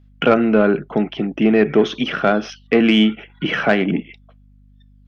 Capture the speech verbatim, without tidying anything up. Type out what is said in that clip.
Randall, con quien tiene dos hijas, Ellie y Hailey.